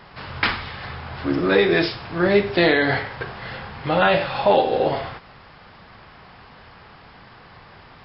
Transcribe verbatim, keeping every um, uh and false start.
If we lay this right there, my hole